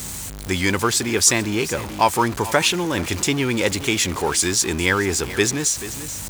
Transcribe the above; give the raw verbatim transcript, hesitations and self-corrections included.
The University of San Diego, offering professional and continuing education courses in the areas of business,